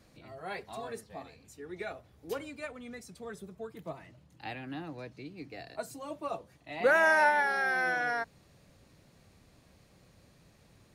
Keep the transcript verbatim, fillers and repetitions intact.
All right, tortoise puns. Here we go. What do you get when you mix a tortoise with a porcupine? I don't know. What do you get? A slowpoke. Hey.